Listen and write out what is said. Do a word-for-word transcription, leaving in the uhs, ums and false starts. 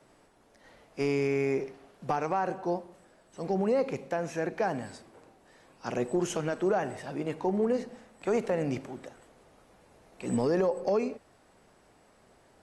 eh, Barbarco, son comunidades que están cercanas a recursos naturales, a bienes comunes, que hoy están en disputa. Que el modelo hoy